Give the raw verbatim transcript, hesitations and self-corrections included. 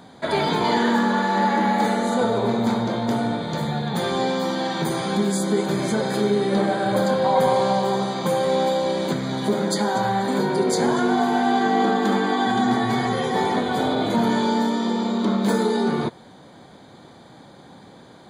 These things are clear to all from time to time.